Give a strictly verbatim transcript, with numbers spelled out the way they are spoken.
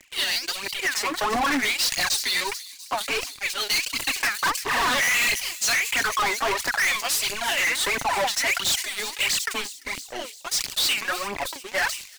Ja, nogle af de her ting, som muligvis er spjøv. Okay, vi ved det ikke. Så kan du gå ind på Instagram og finde, søge på hashtagget spjøv, S P Y O, og så kan du se nogle af de her